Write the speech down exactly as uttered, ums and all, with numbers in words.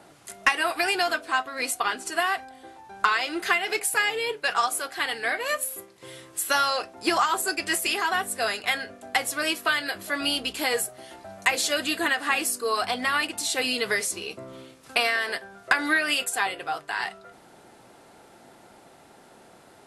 I don't really know the proper response to that. I'm kind of excited, but also kind of nervous. So you'll also get to see how that's going. And it's really fun for me because I showed you kind of high school, and now I get to show you university. And I'm really excited about that.